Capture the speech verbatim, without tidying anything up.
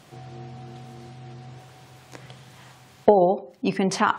Or you can tap